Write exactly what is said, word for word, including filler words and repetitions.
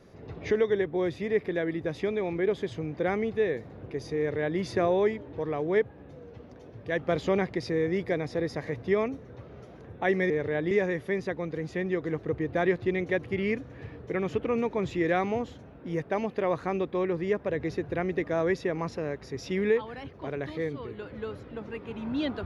Yo lo que le puedo decir es que la habilitación de bomberos es un trámite que se realiza hoy por la web, que hay personas que se dedican a hacer esa gestión, hay medidas de defensa contra incendio que los propietarios tienen que adquirir, pero nosotros no consideramos y estamos trabajando todos los días para que ese trámite cada vez sea más accesible para la gente. Ahora es costoso los, los requerimientos.